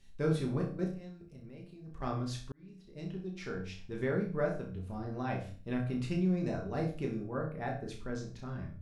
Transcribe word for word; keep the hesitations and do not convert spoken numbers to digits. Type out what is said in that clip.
Those who went with him in making the promise breathed into the church the very breath of divine life and are continuing that life-giving work at this present time.